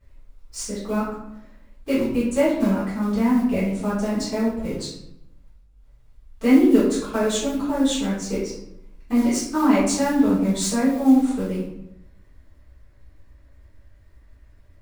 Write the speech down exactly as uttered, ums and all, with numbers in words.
said Gluck. It will be dead when I come down again if I don't help it. Then he looked closer and closer at it, and its eye turned on him so mournfully